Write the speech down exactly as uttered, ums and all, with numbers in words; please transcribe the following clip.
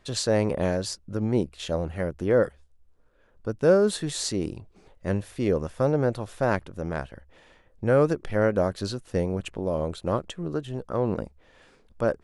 just saying as the meek shall inherit the earth. But those who see and feel the fundamental fact of the matter know that paradox is a thing which belongs not to religion only, but